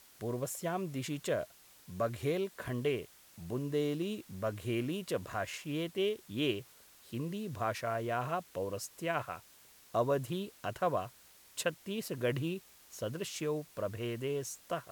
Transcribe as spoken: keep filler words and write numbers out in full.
पूर्वस्यां दिशि च बघेल्खण्डे बुन्देली बघेली च भाष्येते ये हिन्दीभाषायाः पौरस्त्याः, अवधी अथवा छत्तीसगढ़ी सदृश्यौ प्रभेदे स्तः।